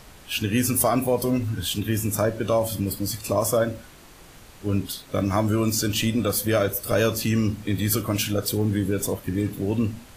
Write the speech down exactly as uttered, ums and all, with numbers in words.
Das ist eine Riesenverantwortung, das ist ein riesen Zeitbedarf, das muss man sich klar sein. Und dann haben wir uns entschieden, dass wir als Dreierteam in dieser Konstellation, wie wir jetzt auch gewählt wurden,